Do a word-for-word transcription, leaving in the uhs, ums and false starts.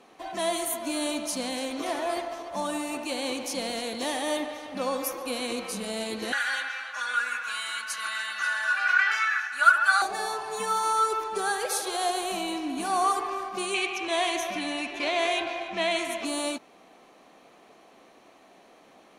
Geceler, oy geceler, dost geceler, oy geceler. Yorganım yok, döşeğim yok, bitmez tükenmez geceler.